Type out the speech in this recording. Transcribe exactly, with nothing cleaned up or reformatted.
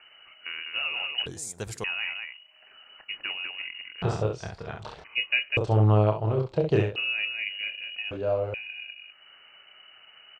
Det förstår jag. Precis efter det. Att hon, hon upptäcker det. Och gör